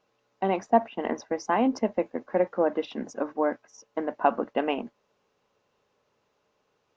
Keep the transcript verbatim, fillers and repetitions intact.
An exception is for scientific or critical editions of works in the public domain.